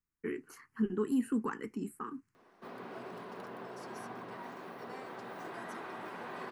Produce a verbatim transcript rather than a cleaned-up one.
很多艺术馆的地方。